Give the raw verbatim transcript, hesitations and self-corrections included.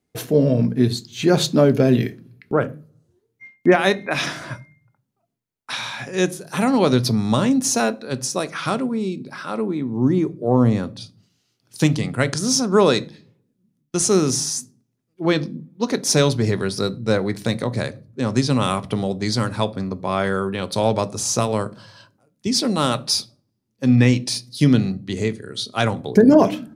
form is just no value. Right. Yeah. I, it's, I don't know whether it's a mindset. It's like, how do we, how do we reorient thinking, right? Because this is really, this is, we look at sales behaviors that, that we think, okay, you know, these are not optimal. These aren't helping the buyer. You know, it's all about the seller. These are not innate human behaviors. I don't believe. They're not.